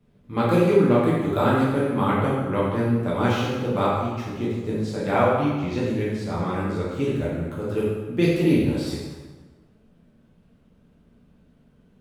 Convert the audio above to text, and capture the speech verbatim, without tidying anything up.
مگر یِم لۄکٕٹۍ دُکان ہٮ۪کَن ماٹم، لۄکٹٮ۪ن تماشن تہٕ باقٕے چھُٹِین ہٕنٛدٮ۪ن سجاوٹی چیزن ہٕنٛدٮ۪ن سامانن ذخیرٕ کرنہٕ خٲطرٕ بہترین ٲسِتھ ۔